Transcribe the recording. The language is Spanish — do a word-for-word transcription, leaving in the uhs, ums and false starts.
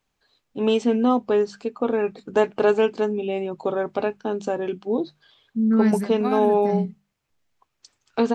Y me dicen, no, pues que correr detrás del Transmilenio, correr para alcanzar el bus, No es como que no, deporte.